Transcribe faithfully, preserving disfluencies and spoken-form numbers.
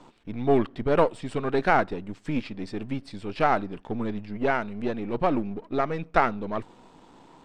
In molti però si sono recati agli uffici dei servizi sociali del comune di Giugliano in via Nillo Palumbo lamentando mal